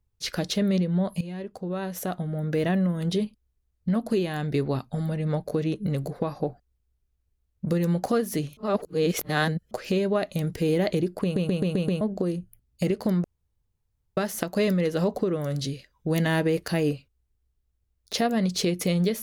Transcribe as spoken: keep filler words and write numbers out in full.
kika ky'emirimo ei arikubaasa omu mbeera nungi n'okuyambibwa omurimo kuri niguhwaho. Buri mukozi kuheebwa empeera erikwingana erikumubaasa kweyemerezaho kurungi we n'ab'eka ye. Kyaba nikyetegyesa